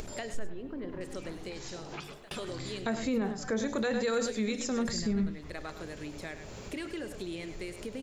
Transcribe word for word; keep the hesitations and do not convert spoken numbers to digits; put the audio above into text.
Афина, скажи, куда делась певица Максим?